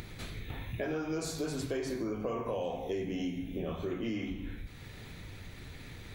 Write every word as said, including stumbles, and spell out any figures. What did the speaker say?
And then this, this is basically the protocol A B, you know, through E.